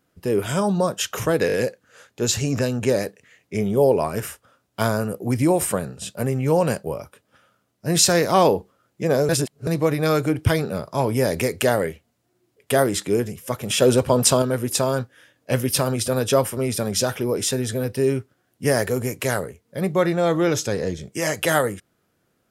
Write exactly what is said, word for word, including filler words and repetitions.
do. How much credit does he then get in your life and with your friends and in your network? And you say, oh, you know, does anybody know a good painter? Oh, yeah, get Gary. Gary's good. He fucking shows up on time every time. Every time he's done a job for me, he's done exactly what he said he was going to do. Yeah, go get Gary. Anybody know a real estate agent? Yeah, Gary.